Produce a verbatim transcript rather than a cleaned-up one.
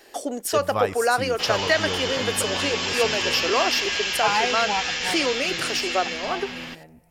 החומצות הפופולריות שאתם מכירים וצורכים היא אומגה שלוש, היא חומצה חימן חיונית, חשובה מאוד.